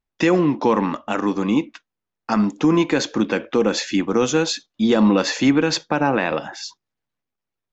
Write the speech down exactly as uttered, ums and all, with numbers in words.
Té un corm arrodonit, amb túniques protectores fibroses i amb les fibres paral·leles.